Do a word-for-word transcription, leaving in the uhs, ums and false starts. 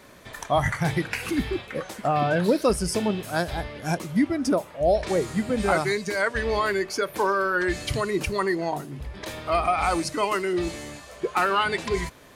All right. Uh, and with us is someone, I, I, I, you've been to all, wait, you've been to. I've been to everyone except for twenty twenty-one. Uh, I was going to, ironically,